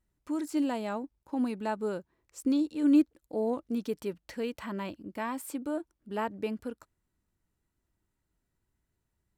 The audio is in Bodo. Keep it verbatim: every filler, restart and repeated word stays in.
पुर जिल्लायाव खमैब्लाबो स्नि इउनिट अ' निगेटिभ थै थानाय गासिबो ब्लाड बेंकफोरखौ